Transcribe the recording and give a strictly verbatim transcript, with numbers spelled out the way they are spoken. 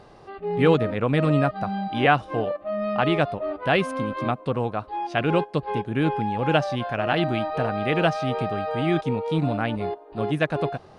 秒でメロメロになった。イヤッホー。ありがとう。大好きに決まっとろうが、シャルロットってグループにおるらしいからライブ行ったら見れるらしいけど行く勇気も金もないねん。乃木坂とか